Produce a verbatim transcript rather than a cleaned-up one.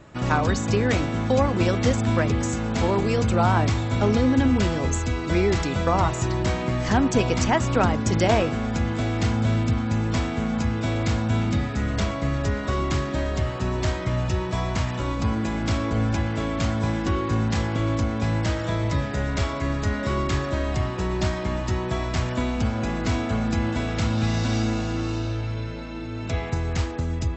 power steering, four-wheel disc brakes, four-wheel drive, aluminum wheels, rear defrost. Come take a test drive today.